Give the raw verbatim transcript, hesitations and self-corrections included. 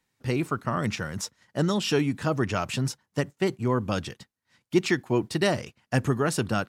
Pay for car insurance, and they'll show you coverage options that fit your budget. Get your quote today at Progressive dot